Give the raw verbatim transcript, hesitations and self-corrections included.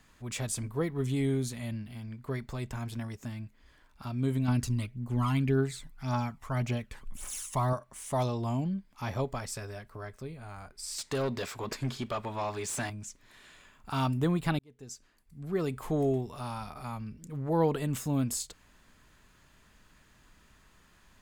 which had some great reviews and, and great play times and everything. Uh, moving on to Nick Grinder's uh, project, Far Farlallone. I hope I said that correctly. Uh, still difficult to keep up with all these things. Um, then we kind of get this really cool uh, um, world-influenced